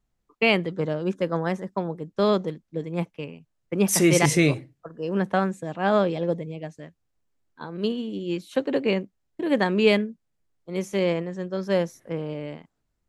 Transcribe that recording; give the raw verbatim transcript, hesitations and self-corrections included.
Gente, pero viste cómo es, es como que todo te- lo tenías que, tenías que Sí, hacer sí, algo, sí. porque uno estaba encerrado y algo tenía que hacer. A mí, yo creo que, creo que también, en ese, en ese entonces.